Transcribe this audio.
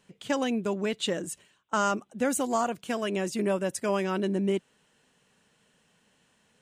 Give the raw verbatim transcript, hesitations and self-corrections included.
killing the witches. Um, there's a lot of killing, as you know, that's going on in the mid.